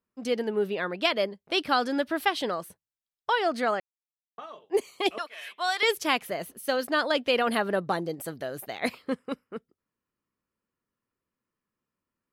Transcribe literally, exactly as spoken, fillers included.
did in the movie Armageddon, they called in the professionals. Oil drillers. Oh, okay. Well, it is Texas, so it's not like they don't have an abundance of those there.